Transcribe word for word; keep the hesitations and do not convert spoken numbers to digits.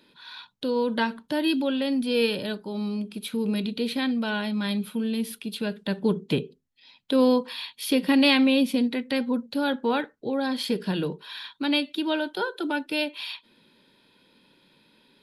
তো ডাক্তারই বললেন যে এরকম কিছু মেডিটেশন বা মাইন্ডফুলনেস কিছু একটা করতে। তো সেখানে আমি এই সেন্টারটায় ভর্তি হওয়ার পর ওরা শেখালো। মানে কি বলতো, তোমাকে